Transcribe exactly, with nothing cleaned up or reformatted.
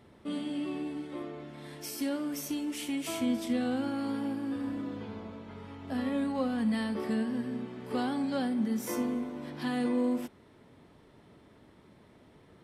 修行是使者，而我那颗狂乱的心还无法